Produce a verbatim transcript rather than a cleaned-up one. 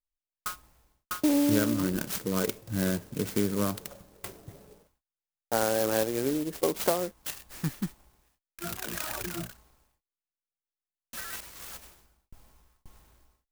Yeah, I'm having that light uh, issue as well. I'm having a really slow start.